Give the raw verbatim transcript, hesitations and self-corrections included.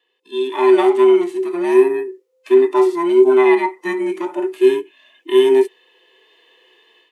Y ah, no, yo no necesito que me, que me pases a ninguna técnica porque... En